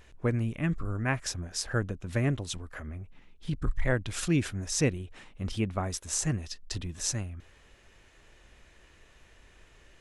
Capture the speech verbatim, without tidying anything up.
When the Emperor Maximus heard that the Vandals were coming, he prepared to flee from the city, and he advised the Senate to do the same.